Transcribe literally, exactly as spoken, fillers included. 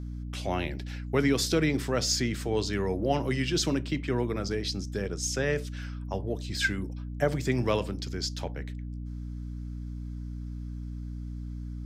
client. Whether you're studying for S C four oh one or you just want to keep your organization's data safe, I'll walk you through everything relevant to this topic.